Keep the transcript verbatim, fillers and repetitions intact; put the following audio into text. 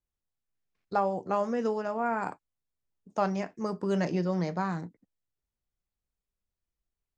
เราเราไม่รู้แล้วว่าตอนเนี้ยมือปืนอะอยู่ตรงไหนบ้าง